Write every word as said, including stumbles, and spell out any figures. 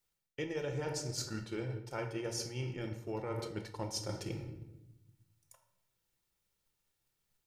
In ihrer Herzensgüte teilte Jasmin ihren Vorrat mit Konstantin.